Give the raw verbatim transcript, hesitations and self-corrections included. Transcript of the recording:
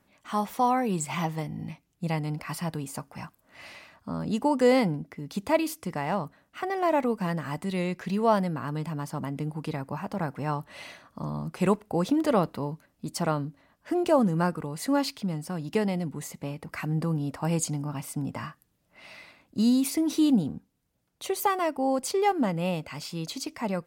How far is heaven? 이라는 가사도 있었고요. 어, 이 곡은 그 기타리스트가요. 하늘나라로 간 아들을 그리워하는 마음을 담아서 만든 곡이라고 하더라고요. 어, 괴롭고 힘들어도 이처럼 흥겨운 음악으로 승화시키면서 이겨내는 모습에 또 감동이 더해지는 것 같습니다. 이승희님, 출산하고 칠 년 만에 다시 취직하려고